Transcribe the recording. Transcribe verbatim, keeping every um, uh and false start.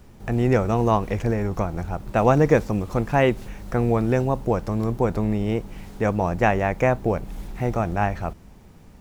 อันนี้เดี๋ยวต้องลองเอ็กซเรย์ดูก่อนนะครับแต่ว่าถ้าเกิดสมมติคนไข้กังวลเรื่องว่าปวดตรงนู้นปวดตรงนี้เดี๋ยวหมอจ่ายยาแก้ปวดให้ก่อนได้ครับ